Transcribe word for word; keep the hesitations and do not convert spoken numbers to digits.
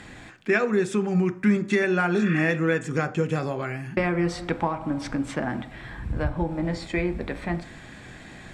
Various departments concerned, the Home Ministry, the Defense.